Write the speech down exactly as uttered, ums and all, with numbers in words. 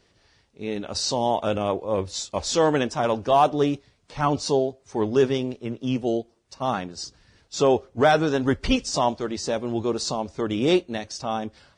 in a, song, in a, a, a sermon entitled Godly Counsel for Living in Evil Times. So rather than repeat Psalm thirty-seven, we'll go to Psalm thirty-eight next time.